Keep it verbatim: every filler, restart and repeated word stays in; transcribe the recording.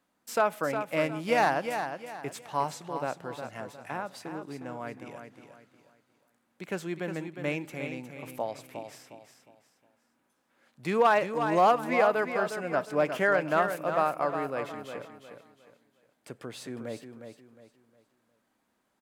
suffering, suffering and, yet, and yet it's possible, it's possible that person that has absolutely, absolutely no idea. No idea. Because we've been, because we've been maintaining, maintaining a false peace. peace. Do I Do love, love the other the person other enough? Person Do I care, enough, I care enough about, about our relationship, relationship to pursue, to pursue making?